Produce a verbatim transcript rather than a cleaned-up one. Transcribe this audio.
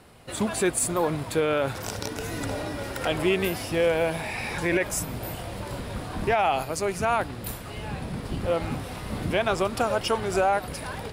Zug sitzen und äh, ein wenig äh, relaxen. Ja, was soll ich sagen? Ähm, Werner Sonntag hat schon gesagt,